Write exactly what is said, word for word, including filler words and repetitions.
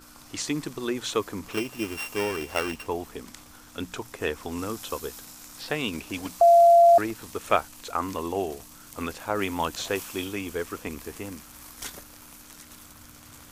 He seemed to believe so completely the story Harry told him, and took careful notes of it, saying he would brief of the facts and the law, and that Harry might safely leave everything to him.